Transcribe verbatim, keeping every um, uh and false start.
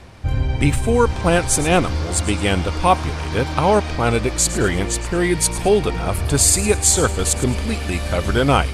Before plants and animals began to populate it, our planet experienced periods cold enough to see its surface completely covered in ice.